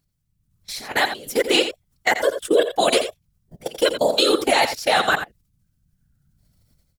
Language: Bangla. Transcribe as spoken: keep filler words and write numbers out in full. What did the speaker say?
সারা মেঝেতে এত চুল পড়ে দেখে বমি উঠে আসছে আমার।